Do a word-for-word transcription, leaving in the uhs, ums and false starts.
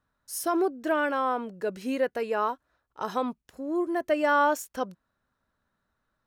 समुद्राणां गभीरतया अहं पूर्णतया स्तब्धः।